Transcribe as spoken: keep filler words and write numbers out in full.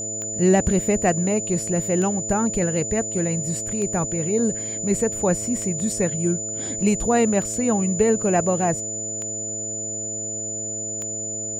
La préfète admet que cela fait longtemps qu'elle répète que l'industrie est en péril, mais cette fois-ci, c'est du sérieux. Les trois M R C ont une belle collaboration